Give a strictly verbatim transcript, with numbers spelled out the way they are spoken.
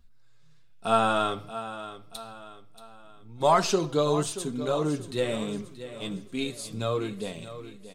Um, um, um, Marshall goes Marshall to goes Notre Dame, Dame and beats Notre Dame. Notre Dame.